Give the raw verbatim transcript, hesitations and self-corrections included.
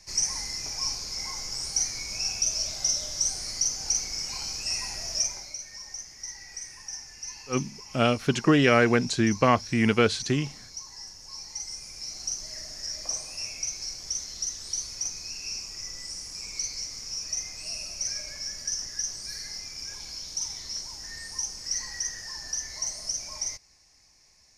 Uh, for degree, I went to Bath University.